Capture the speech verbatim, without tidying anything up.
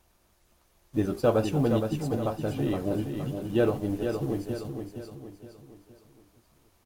Des observations magnétiques sont partagées et rendues publiques via l'organisation.